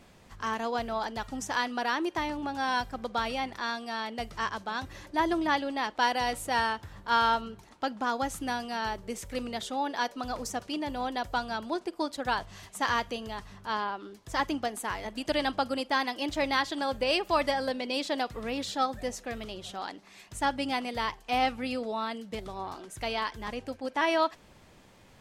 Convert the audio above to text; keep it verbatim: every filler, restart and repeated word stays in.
Araw ano, na kung saan marami tayong mga kababayan ang uh, nag-aabang, lalong-lalo na para sa um, pagbawas ng uh, diskriminasyon at mga usapin ano na pang uh, multicultural sa ating uh, um, sa ating bansa. At dito rin ang paggunita ng International Day for the Elimination of Racial Discrimination. Sabi nga nila, everyone belongs. Kaya narito po tayo.